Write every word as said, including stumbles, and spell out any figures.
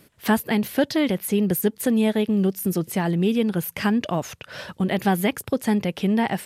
Fast ein Viertel der zehn- bis siebzehnjährigen nutzen soziale Medien riskant oft und etwa sechs Prozent der Kinder